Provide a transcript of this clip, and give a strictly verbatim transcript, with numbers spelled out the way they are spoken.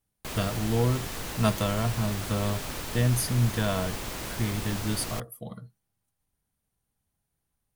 that Lord Nataraja, the dancing god, created this art form.